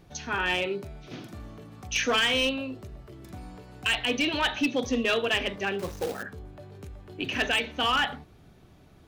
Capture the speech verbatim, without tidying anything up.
time trying. I, I didn't want people to know what I had done before, because I thought